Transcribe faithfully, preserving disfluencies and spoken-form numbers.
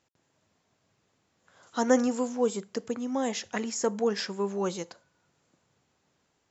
она не вывозит ты понимаешь алиса больше вывозит